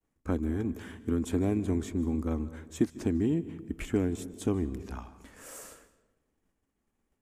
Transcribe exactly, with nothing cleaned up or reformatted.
하는 이런 재난정신건강 시스템이 필요한 시점입니다.